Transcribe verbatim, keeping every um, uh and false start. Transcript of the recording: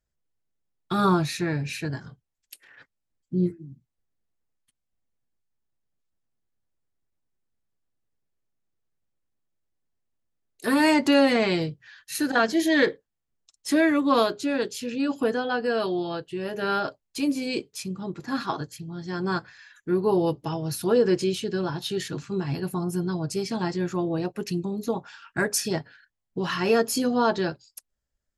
嗯，是是的，嗯哎，对，是的，就是，其实如果就是，其实又回到那个，我觉得经济情况不太好的情况下，那如果我把我所有的积蓄都拿去首付买一个房子，那我接下来就是说我要不停工作，而且我还要计划着，